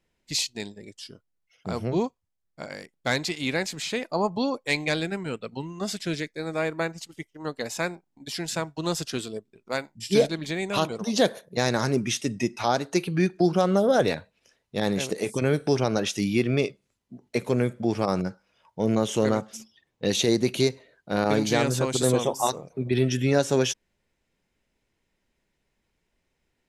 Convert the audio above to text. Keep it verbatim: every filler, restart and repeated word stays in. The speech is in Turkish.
kişinin eline geçiyor. Hı Yani hı. bu e, bence iğrenç bir şey ama bu engellenemiyor da. Bunu nasıl çözeceklerine dair ben hiçbir fikrim yok. Yani sen düşünsen bu nasıl çözülebilir? Ben Bir çözülebileceğine inanmıyorum. patlayacak. Yani hani işte de- tarihteki büyük buhranlar var ya. Yani işte Evet. ekonomik buhranlar, işte yirmi ekonomik buhranı. Ondan sonra Evet. e, şeydeki e, Birinci Dünya yanlış Savaşı hatırlamıyorsam sonrası. alt- Birinci Dünya Savaşı